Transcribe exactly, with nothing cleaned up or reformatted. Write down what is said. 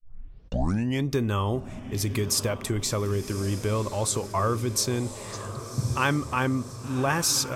Bringing in Danault is a good step to accelerate the rebuild. Also Arvidsson. I'm I'm less